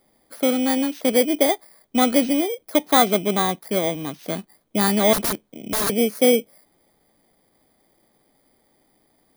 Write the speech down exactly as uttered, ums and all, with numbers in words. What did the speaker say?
sorunlarının sebebi de magazinin çok fazla bunaltıyor olması. Yani orada bir şey